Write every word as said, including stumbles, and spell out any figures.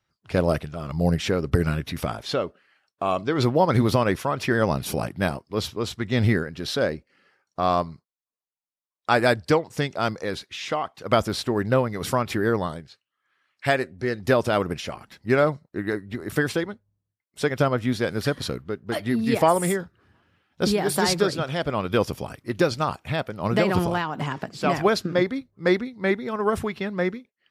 Cadillac and Donna Morning Show, the Bear ninety-two point five. So um, there was a woman who was on a Frontier Airlines flight. Now, let's let's begin here and just say, um, I, I don't think I'm as shocked about this story knowing it was Frontier Airlines. Had it been Delta, I would have been shocked. You know? Fair statement? Second time I've used that in this episode. But but do, uh, yes. do you follow me here? That's, yes, this this does not happen on a Delta flight. It does not happen on a they Delta flight. They don't allow it to happen. Southwest, no. maybe, maybe, maybe on a rough weekend, maybe.